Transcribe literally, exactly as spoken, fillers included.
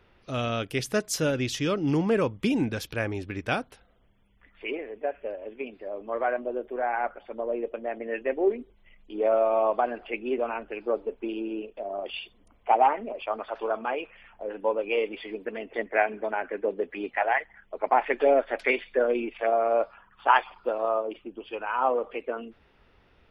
Uh, aquesta és l'edició número vint dels premis, veritat? Sí, és exacte, és vint. Ens vam haver d'aturar per la maleïda pandèmia des d'avui i uh, van seguir donant el brot de pi uh, cada any, això no s'ha aturat mai, els bodeguers i l'Ajuntament sempre han donat el brot de pi cada any. El que passa que la festa i l'acte institucional feta